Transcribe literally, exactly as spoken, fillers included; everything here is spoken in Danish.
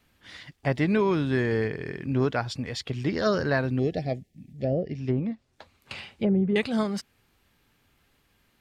Er det noget, øh, noget, der har sådan eskaleret, eller er det noget, der har været i længe? Jamen i virkeligheden